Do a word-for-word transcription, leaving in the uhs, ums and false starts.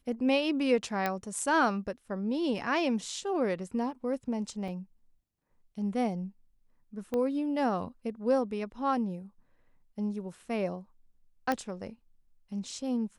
It may be a trial to some, but for me, I am sure it is not worth mentioning. And then, before you know, it will be upon you, and you will fail, utterly and shamefully.